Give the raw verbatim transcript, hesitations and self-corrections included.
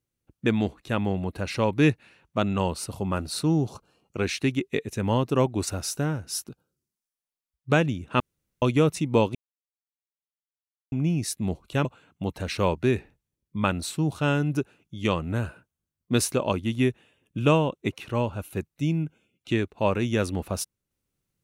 به محکم و متشابه و ناسخ و منسوخ رشته اعتماد را گسسته است. بلی هم آیاتی باقی نیست محکم متشابه منسوخند یا نه، مثل آیه لا اکراه فی الدین که پاره‌ای از مفسرین